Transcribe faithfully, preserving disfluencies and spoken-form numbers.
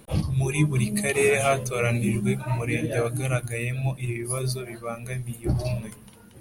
Muri buri Karere hatoranijwe Umurenge wagaragayemo ibibazo bibangamiye ubumwe